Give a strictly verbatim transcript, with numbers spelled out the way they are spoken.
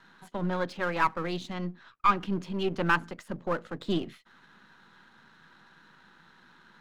military operation, on continued domestic support for Kyiv.